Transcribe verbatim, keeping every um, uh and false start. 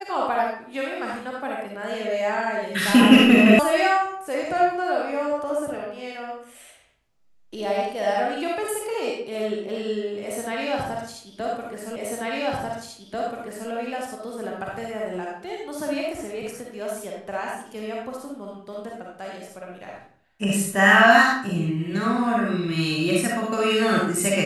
como para, yo me imagino para que nadie vea y está. Se vio, se vio, todo el mundo lo vio, todos se reunieron y ahí quedaron. Y yo pensé que el, el escenario iba a estar chiquito porque solo, el escenario iba a estar chiquito porque solo vi las fotos de la parte de adelante. No sabía que se había extendido hacia atrás y que habían puesto un montón de pantallas para mirar. Estaba enorme y hace poco vi una noticia que